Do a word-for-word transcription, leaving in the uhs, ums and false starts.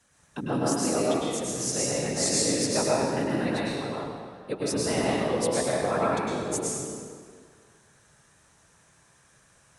Amongst the objects in the scene, they soon discovered an animated one. It was a man on horseback riding towards them.